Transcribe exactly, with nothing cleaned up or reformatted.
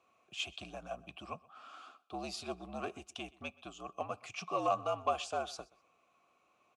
şekillenen bir durum. Dolayısıyla bunlara etki etmek de zor. Ama küçük alandan başlarsak,